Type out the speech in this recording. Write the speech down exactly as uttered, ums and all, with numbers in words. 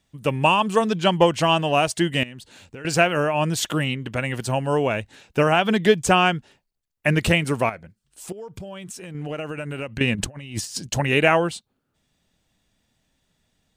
the moms are on the Jumbotron the last two games. They're just having her on the screen, depending if it's home or away. They're having a good time, and the Canes are vibing. Four points in whatever it ended up being, twenty, twenty-eight hours.